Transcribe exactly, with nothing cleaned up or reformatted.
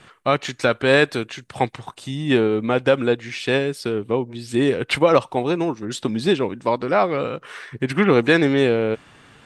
Ah, tu te la pètes, tu te prends pour qui? euh, Madame la Duchesse, euh, va au musée. euh, Tu vois, alors qu'en vrai, non, je veux juste au musée, j'ai envie de voir de l'art. euh. Et du coup, j'aurais bien aimé. euh,